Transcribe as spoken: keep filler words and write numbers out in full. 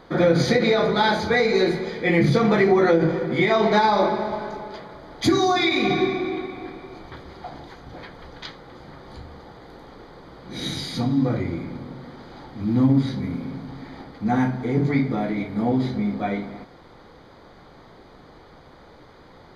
The city of Las Vegas, and if somebody would have yelled out, Chewy! Somebody knows me. Not everybody knows me by